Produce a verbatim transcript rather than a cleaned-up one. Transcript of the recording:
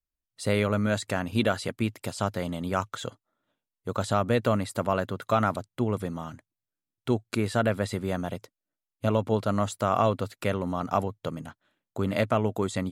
Se ei ole myöskään hidas ja pitkä sateinen jakso, joka saa betonista valetut kanavat tulvimaan, tukkii sadevesiviemärit ja lopulta nostaa autot kellumaan avuttomina kuin epälukuisen